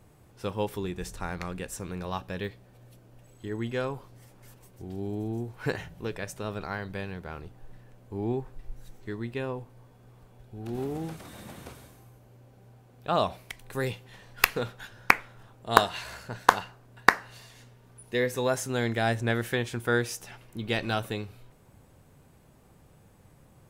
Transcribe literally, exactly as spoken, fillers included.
So hopefully this time I'll get something a lot better. Here we go. Ooh. Look, I still have an Iron Banner bounty. Ooh. Here we go. Ooh. Oh, great. uh, There's the lesson learned, guys. Never finish in first. You get nothing.